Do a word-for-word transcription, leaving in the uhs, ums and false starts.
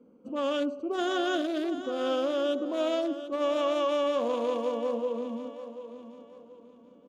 My strength and my song.